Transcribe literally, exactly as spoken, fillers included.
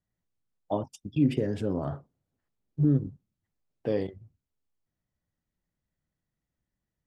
哦，喜剧片是吗？嗯，对，